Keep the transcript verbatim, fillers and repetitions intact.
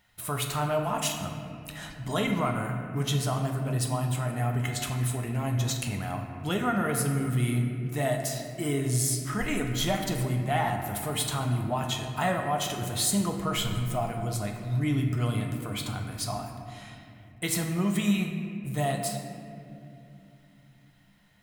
first time I watched them. Blade Runner, which is on everybody's minds right now because twenty forty-nine just came out. Blade Runner is a movie that is pretty objectively bad the first time you watch it. I haven't watched it with a single person who thought it was like really brilliant the first time they saw it. It's a movie that